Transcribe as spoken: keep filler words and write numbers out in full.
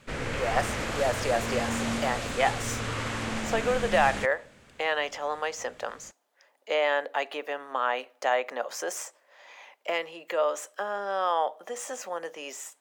Yes, yes, yes, yes, and yes. So I go to the doctor, and I tell him my symptoms, and I give him my diagnosis, and he goes, oh, this is one of these